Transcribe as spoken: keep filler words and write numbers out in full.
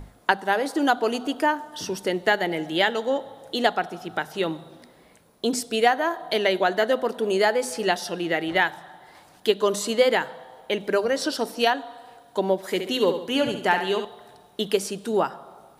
a través de una política sustentada en el diálogo y la participación, inspirada en la igualdad de oportunidades y la solidaridad, que considera el progreso social como objetivo prioritario y que sitúa